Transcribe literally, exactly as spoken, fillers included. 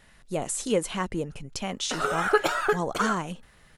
Yes, he is happy and content, she thought, while I,